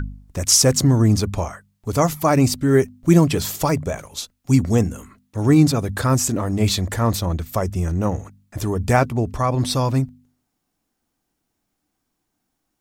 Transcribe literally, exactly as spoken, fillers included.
that sets Marines apart. With our fighting spirit, we don't just fight battles, we win them. Marines are the constant our nation counts on to fight the unknown. And through adaptable problem solving,